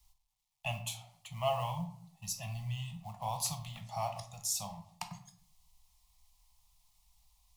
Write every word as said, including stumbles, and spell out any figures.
And tomorrow his enemy would also be a part of that zone.